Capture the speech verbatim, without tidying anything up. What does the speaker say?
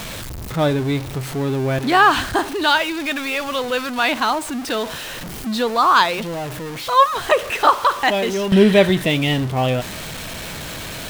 Probably the week before the wedding. Yeah, I'm not even going to be able to live in my house until July. July first. Oh my god. But you'll move everything in probably like